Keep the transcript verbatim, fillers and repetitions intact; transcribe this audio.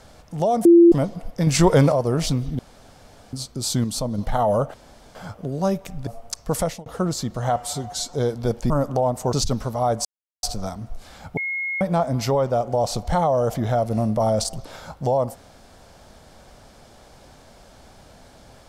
Law enforcement enjoy, and others, and assume some in power, like the professional courtesy perhaps uh, that the current law enforcement system provides to them. Well, you might not enjoy that loss of power if you have an unbiased law enforcement.